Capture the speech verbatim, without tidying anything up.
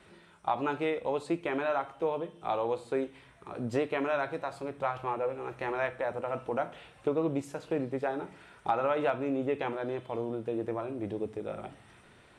আপনাকে অবশ্যই ক্যামেরা রাখতে হবে, আর অবশ্যই যে ক্যামেরা রাখে তার সঙ্গে ট্রাস্ট বানাতে হবে, কারণ ক্যামেরা একটা এত টাকার প্রোডাক্ট কেউ কেউ বিশ্বাস করে দিতে চায় না। আদারওয়াইজ আপনি নিজে ক্যামেরা নিয়ে ফটো তুলতে যেতে পারেন, ভিডিও করতে পারেন।